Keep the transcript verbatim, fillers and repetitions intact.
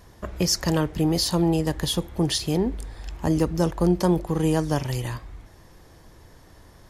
És que en el primer somni de què sóc conscient, el llop del conte em corria al darrere.